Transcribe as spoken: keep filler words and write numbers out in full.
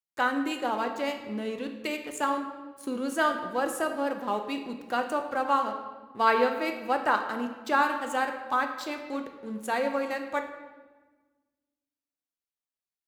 कांदी गांवाचे नैऋत्येक सावन सुरू जावन वर्सभर व्हांवपी उदकाचो प्रवाह वायव्येक वता आनी चार हजार पांचशें फूट उंचायेवयल्यान पडटा.